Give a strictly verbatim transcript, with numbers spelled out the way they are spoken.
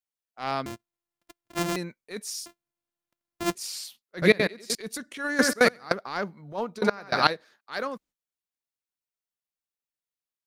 Um, I mean, it's it's again, it's it's a curious thing. I I won't deny that. I I don't